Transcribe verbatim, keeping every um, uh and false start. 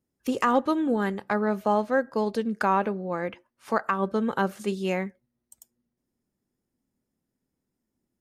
The album won a Revolver Golden God Award for Album of the Year.